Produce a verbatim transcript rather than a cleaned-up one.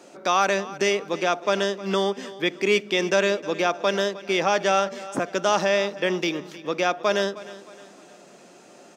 ਕਾਰ ਦੇ ਵਿਗਿਆਪਨ ਨੂੰ ਵਿਕਰੀ ਕੇਂਦਰ ਵਿਗਿਆਪਨ ਕਿਹਾ ਜਾ ਸਕਦਾ ਹੈ। ਡੰਡੀ ਵਿਗਿਆਪਨ